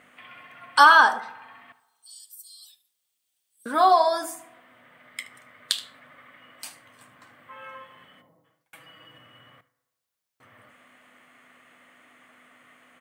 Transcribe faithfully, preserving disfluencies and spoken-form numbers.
R. Rose.